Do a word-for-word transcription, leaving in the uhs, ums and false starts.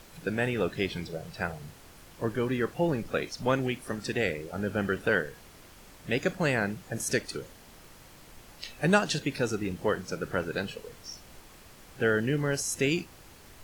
at the many locations around town. Or go to your polling place one week from today on November third. Make a plan and stick to it. And not just because of the importance of the presidential race. There are numerous state,